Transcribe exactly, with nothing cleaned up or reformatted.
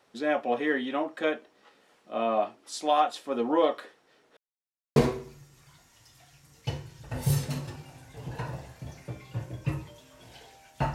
Example here, you don't cut uh, slots for the rook.